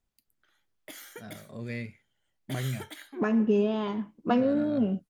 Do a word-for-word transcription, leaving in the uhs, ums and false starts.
À, ok. Banh à? Banh kìa, banh. À,